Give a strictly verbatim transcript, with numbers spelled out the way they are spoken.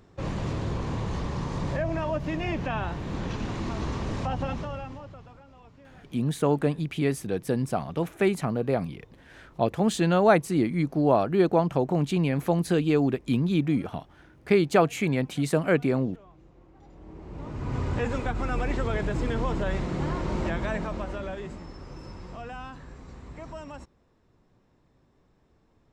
Es una bocinita. Pasan todas las motos tocando bocina.营收跟 E P S 的增长、啊、都非常的亮眼。哦，同时呢，外资也预估啊，略光投控今年封测业务的盈利率哈、啊，可以较去年提升 二点五。